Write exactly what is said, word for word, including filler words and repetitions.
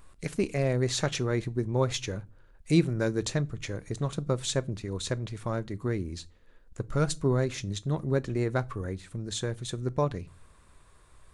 If the air is saturated with moisture, even though the temperature is not above seventy or seventy-five degrees, the perspiration is not readily evaporated from the surface of the body.